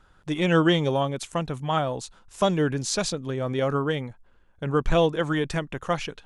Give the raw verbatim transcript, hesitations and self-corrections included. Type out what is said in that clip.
The inner ring along its front of miles thundered incessantly on the outer ring, and repelled every attempt to crush it.